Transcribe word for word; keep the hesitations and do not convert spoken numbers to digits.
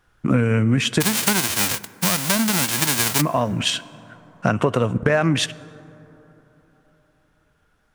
Ee, müşteri şöyle düşünüyor. Var, benden önce birileri bunu almış. Yani fotoğrafı beğenmiş.